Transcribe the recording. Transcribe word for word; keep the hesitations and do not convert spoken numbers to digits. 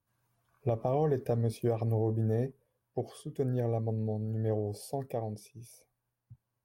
La parole est à Monsieur Arnaud Robinet, pour soutenir l'amendement numéro cent quarante-six.